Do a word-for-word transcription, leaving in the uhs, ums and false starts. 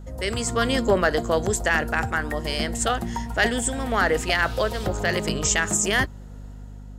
به میزبانی گنبد کاووس در بهمن ماه امسال و لزوم معرفی ابعاد مختلف این شخصیت